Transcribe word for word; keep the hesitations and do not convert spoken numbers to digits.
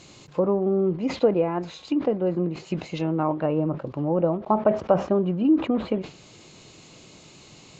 Foram vistoriados trinta e dois municípios regional Gaiema Campo Mourão, com a participação de vinte e um serviços